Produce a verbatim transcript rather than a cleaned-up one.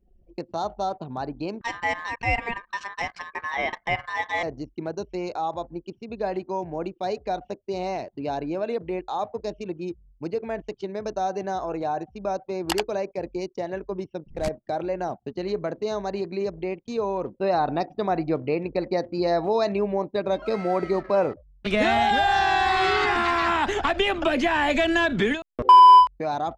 के साथ-साथ हमारी गेम जिसकी मदद से आप अपनी किसी भी गाड़ी को मॉडिफाई कर सकते हैं। तो यार ये वाली अपडेट आपको कैसी लगी मुझे कमेंट सेक्शन में बता देना और यार इसी बात पे वीडियो को लाइक करके चैनल को भी सब्सक्राइब कर लेना। तो चलिए बढ़ते हैं हमारी अगली अपडेट की ओर। तो यार नेक्स्ट हमारी जो अपडेट निकल के आती है वो है न्यू मॉन्स्टर ट्रक के मोड के ऊपर। अभी मजा आएगा ना भिड़ो। तो यार आप